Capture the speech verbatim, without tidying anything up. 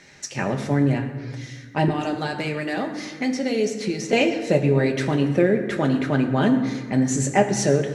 It's California. I'm Autumn Labbe-Renault, and today is Tuesday, February twenty-third, twenty twenty-one, and this is episode